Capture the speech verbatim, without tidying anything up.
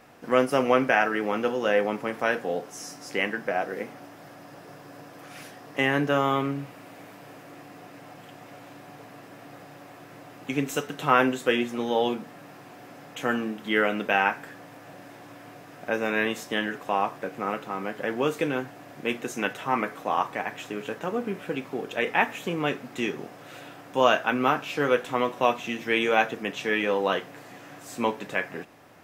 It runs on one battery, one double A, one point five volts, standard battery. And um, you can set the time just by using the little turn gear on the back, as on any standard clock that's not atomic. I was going to make this an atomic clock, actually, which I thought would be pretty cool, which I actually might do. But I'm not sure if atomic clocks use radioactive material like smoke detectors.